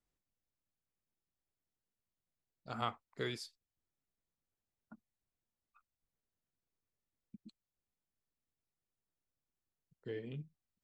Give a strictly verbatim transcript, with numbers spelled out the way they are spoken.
Ajá, ¿qué dice? Ok.